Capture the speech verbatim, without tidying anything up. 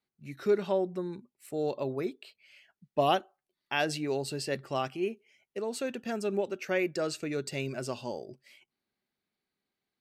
You could hold them for a week, but as you also said, Clarky, it also depends on what the trade does for your team as a whole.